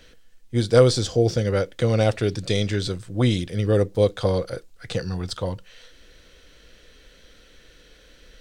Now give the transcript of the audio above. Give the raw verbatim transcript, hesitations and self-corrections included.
he was that was his whole thing about going after the dangers of weed. And he wrote a book called, I can't remember what it's called.